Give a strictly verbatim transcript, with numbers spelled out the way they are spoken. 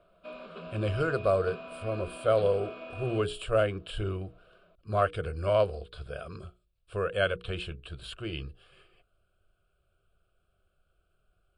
And they heard about it from a fellow who was trying to market a novel to them for adaptation to the screen.